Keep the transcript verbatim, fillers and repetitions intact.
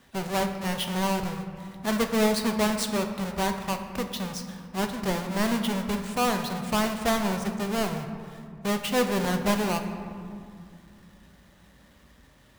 of white nationality, and the girls who once worked in Black Hawk kitchens are today managing big farms and fine families of their own. Their children are better off.